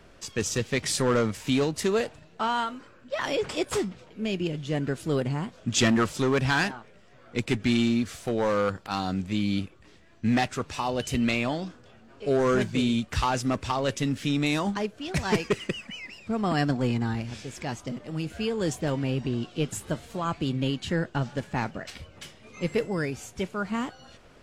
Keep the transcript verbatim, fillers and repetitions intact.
specific sort of feel to it? Um, yeah, it, it's a maybe a gender fluid hat. Gender fluid hat? Yeah. It could be for um, the metropolitan male it or the be. cosmopolitan female. I feel like Promo Emily and I have discussed it, and we feel as though maybe it's the floppy nature of the fabric. If it were a stiffer hat,